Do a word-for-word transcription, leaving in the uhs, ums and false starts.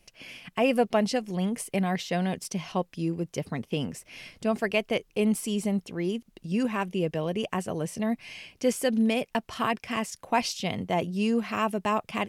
I have a bunch of links in our show notes to help you with different things. Don't forget that in season three, you have the ability as a listener to submit a podcast question that you have about cat